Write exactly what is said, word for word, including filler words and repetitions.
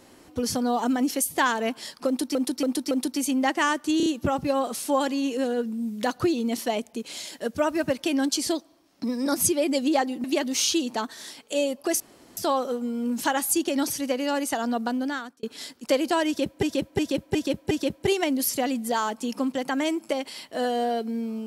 sono a manifestare con tutti, con tutti, con tutti, con tutti i sindacati proprio fuori eh, da qui, in effetti, eh, proprio perché non, ci so, non si vede via, via d'uscita, e questo um, farà sì che i nostri territori saranno abbandonati, i territori che, che, che, che, che, che prima industrializzati, completamente eh,